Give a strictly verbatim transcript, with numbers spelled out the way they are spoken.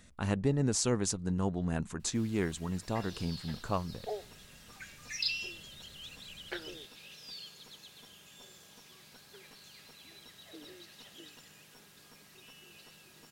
I had been in the service of the nobleman for two years when his daughter came from the convent.